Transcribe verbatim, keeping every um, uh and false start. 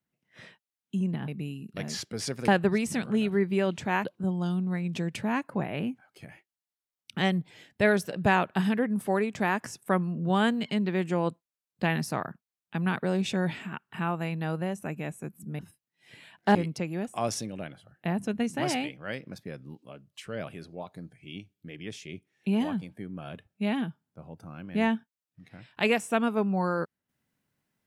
you know, maybe like uh, specifically uh, the recently revealed track, the Lone Ranger Trackway. Okay. And there's about one hundred forty tracks from one individual dinosaur. I'm not really sure how, how they know this. I guess it's uh, contiguous. A single dinosaur. That's what they say. Must be, right? It must be a, a trail. He's walking, he, maybe a she, yeah. walking through mud. Yeah. The whole time. And, yeah. Okay. I guess some of them were